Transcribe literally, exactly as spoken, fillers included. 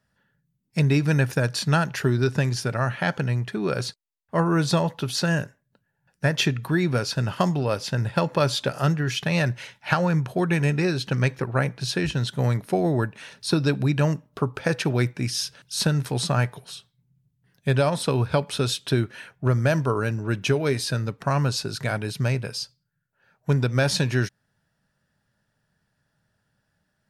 And even if that's not true, the things that are happening to us are a result of sin. That should grieve us and humble us and help us to understand how important it is to make the right decisions going forward so that we don't perpetuate these sinful cycles. It also helps us to remember and rejoice in the promises God has made us. When the messengers